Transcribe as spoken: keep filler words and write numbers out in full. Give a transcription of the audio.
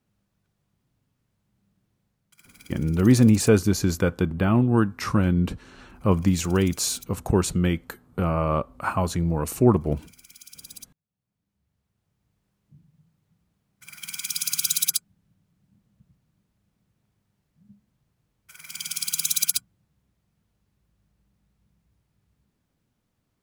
And the reason he says this is that the downward trend of these rates, of course, make uh, housing more affordable.